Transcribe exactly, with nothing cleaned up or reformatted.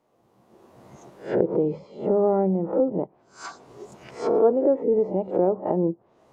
But they sure are an improvement. So let me go through this next row and